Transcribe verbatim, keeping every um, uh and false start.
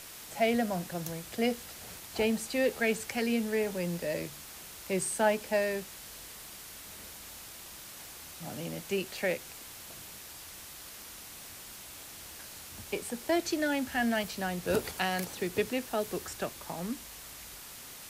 Taylor Montgomery Clift, James Stewart, Grace Kelly in Rear Window. Here's Psycho, Marlene Dietrich. It's a thirty-nine pounds ninety-nine book, and through bibliophile books dot com.